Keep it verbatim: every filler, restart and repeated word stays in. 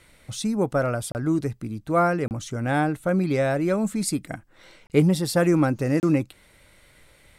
nocivo para la salud espiritual, emocional, familiar y aún física. Es necesario mantener un equilibrio